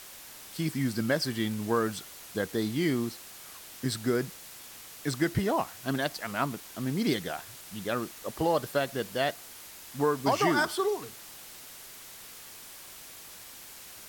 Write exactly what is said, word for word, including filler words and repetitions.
Keith used the messaging words that they use is good. It's good P R. I mean, that's. I mean, I'm a, I'm a media guy. You got to applaud the fact that that word was oh, used. Oh no, absolutely.